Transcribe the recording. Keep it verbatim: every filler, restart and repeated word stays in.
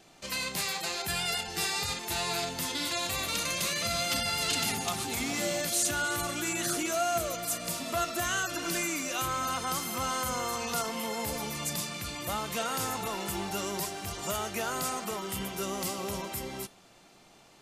אך אי אפשר לחיות בדד בלי אהבה, למות vagabundo, vagabundo.